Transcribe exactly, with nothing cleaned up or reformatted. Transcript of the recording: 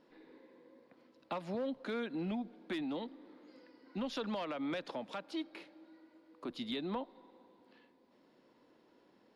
Avouons que nous peinons non seulement à la mettre en pratique quotidiennement,